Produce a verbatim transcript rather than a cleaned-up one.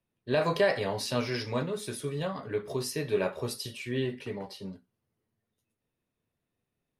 L'avocat et ancien juge Moineau se souvient le procès de la prostituée Clémentine.